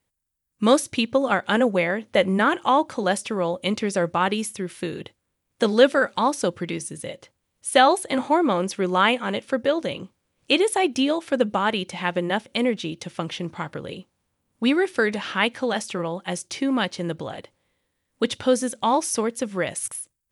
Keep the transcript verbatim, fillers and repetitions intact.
Most people are unaware that not all cholesterol enters our bodies through food. The liver also produces it. Cells and hormones rely on it for building. It is ideal for the body to have enough energy to function properly. We refer to high cholesterol as too much in the blood, which poses all sorts of risks.